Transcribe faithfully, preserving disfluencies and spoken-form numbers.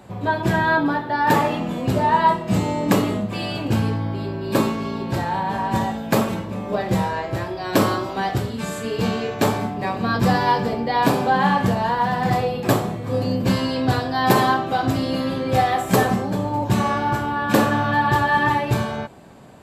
Mga mata'y puyat, tumitinit, tinidilat. Wala na ngang maisip na magagandang bagay, kundi mga pamilya sa